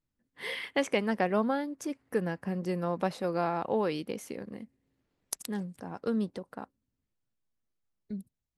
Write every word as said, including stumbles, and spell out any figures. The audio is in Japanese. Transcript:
確かになんかロマンチックな感じの場所が多いですよね。なんか海とか。うん